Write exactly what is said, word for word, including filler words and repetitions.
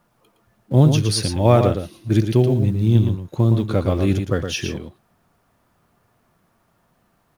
Onde você mora? Gritou o menino quando o cavaleiro partiu.